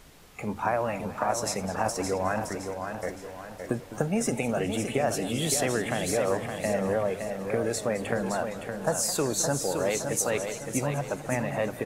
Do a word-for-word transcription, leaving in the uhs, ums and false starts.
compiling and processing that has to go on for you. The, the amazing thing about a G P S is you just say where you're trying to go, and they're like, go this way and turn left. That's so simple, right? It's like you don't have to plan ahead